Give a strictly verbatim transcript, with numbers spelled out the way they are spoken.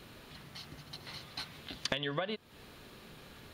and you're ready